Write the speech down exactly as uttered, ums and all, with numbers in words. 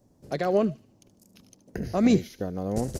I got one. On me. Just got another one.